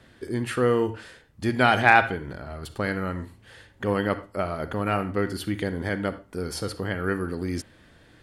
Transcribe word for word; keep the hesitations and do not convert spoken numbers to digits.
Intro did not happen. Uh, I was planning on going up, uh, going out on a boat this weekend and heading up the Susquehanna River to Lee's.